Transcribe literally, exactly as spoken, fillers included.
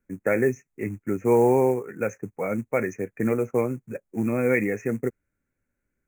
mentales, e incluso las que puedan parecer que no lo son, la- uno debería siempre